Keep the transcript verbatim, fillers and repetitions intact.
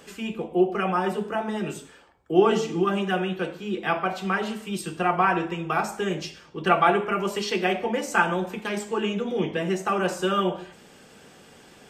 ficam, ou para mais ou para menos. Hoje, o arrendamento aqui é a parte mais difícil. O trabalho tem bastante. O trabalho para você chegar e começar, não ficar escolhendo muito. É restauração,